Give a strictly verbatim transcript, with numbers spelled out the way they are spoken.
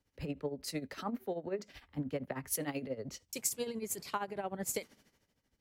people to come forward and get vaccinated. Six million is the target I want to set.